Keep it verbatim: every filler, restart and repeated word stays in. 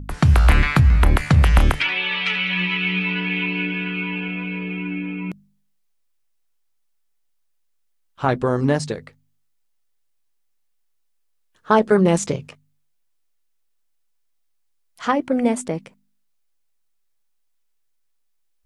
Hypermnestic. Hypermnestic. Hypermnestic.